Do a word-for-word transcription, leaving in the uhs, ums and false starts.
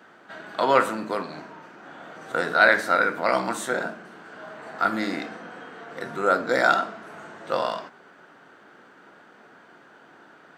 অবর্জন করবো। তাই তারেক স্যারের পরামর্শে আমি দূরাগ গয়া তো